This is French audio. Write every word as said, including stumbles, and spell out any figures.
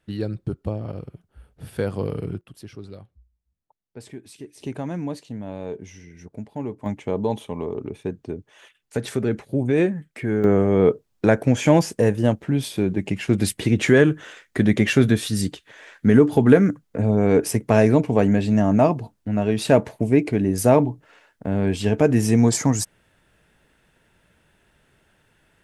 L'I A ne peut pas euh, faire euh, toutes ces choses-là. Parce que ce qui est, ce qui est quand même, moi, ce qui m'a. Je, je comprends le point que tu abordes sur le, le fait de. En fait, il faudrait prouver que euh, la conscience, elle vient plus de quelque chose de spirituel que de quelque chose de physique. Mais le problème, euh, c'est que par exemple, on va imaginer un arbre. On a réussi à prouver que les arbres, euh, je dirais pas des émotions,